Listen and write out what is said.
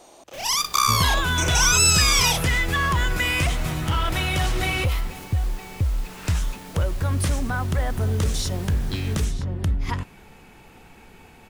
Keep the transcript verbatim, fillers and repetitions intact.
Welcome to my revolution.